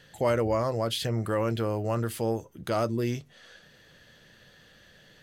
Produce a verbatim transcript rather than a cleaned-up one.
quite a while and watched him grow into a wonderful, godly